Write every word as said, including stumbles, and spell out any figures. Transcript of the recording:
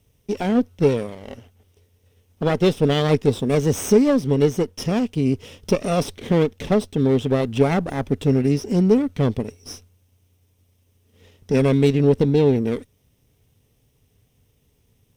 out there. How about this one? I like this one. As a salesman, is it tacky to ask current customers about job opportunities in their companies? Dan, I'm meeting with a millionaire.